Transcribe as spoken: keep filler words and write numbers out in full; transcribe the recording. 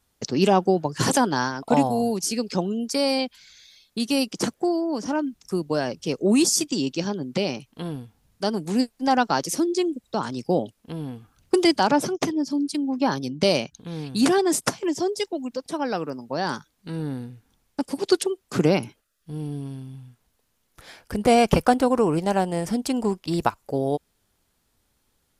또 일하고 막 하잖아. 어, 그리고 지금 경제, 이게 자꾸 사람, 그 뭐야, 이렇게 오이시디 얘기하는데 응, 나는 우리나라가 아직 선진국도 아니고, 응, 근데 나라 상태는 선진국이 아닌데, 응, 일하는 스타일은 선진국을 쫓아가려고 그러는 거야. 응, 나 그것도 좀 그래. 음. 근데 객관적으로 우리나라는 선진국이 맞고,